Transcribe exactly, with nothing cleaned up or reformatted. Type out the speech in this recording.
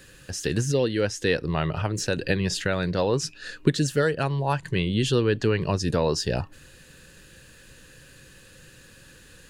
S D. This is all U S D at the moment. I haven't said any Australian dollars, which is very unlike me. Usually we're doing Aussie dollars here.